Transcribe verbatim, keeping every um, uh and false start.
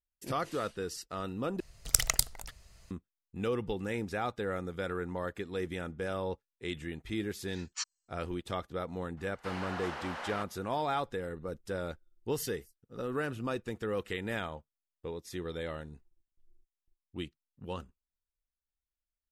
talked about this on Monday. Notable names out there on the veteran market: Le'Veon Bell, Adrian Peterson, uh, who we talked about more in depth on Monday, Duke Johnson, all out there. But uh, we'll see. The Rams might think they're okay now, but let's see where they are in week one.